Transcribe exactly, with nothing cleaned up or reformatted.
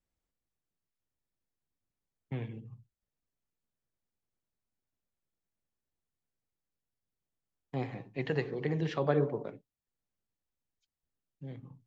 হুম হুম। হ্যাঁ হ্যাঁ, এটা দেখো, এটা কিন্তু সবারই উপকার। হুম হুম।